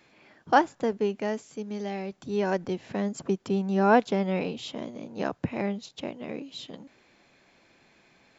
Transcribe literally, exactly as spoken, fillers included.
What's the biggest similarity or difference between your generation and your parents' generation?